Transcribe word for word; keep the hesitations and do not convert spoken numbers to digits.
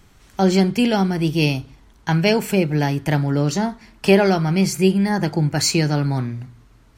El gentilhome digué, amb veu feble i tremolosa, que era l'home més digne de compassió del món.